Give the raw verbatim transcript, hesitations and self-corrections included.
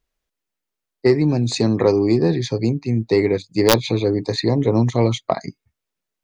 Té dimensions reduïdes i sovint integra diverses habitacions en un sol espai.